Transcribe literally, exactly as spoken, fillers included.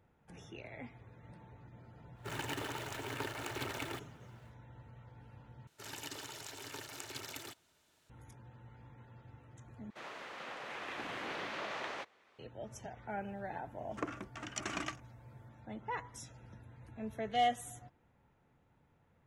Here. Able to unravel like that. And for this,